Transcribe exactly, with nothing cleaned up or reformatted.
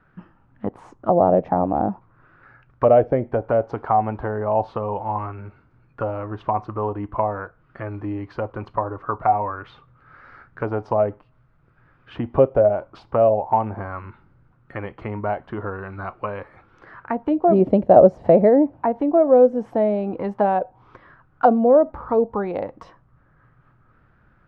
it's a lot of trauma. But I think that that's a commentary also on the responsibility part and the acceptance part of her powers. Because it's like she put that spell on him and it came back to her in that way. I think what, Do you think that was fair? I think what Rose is saying is that a more appropriate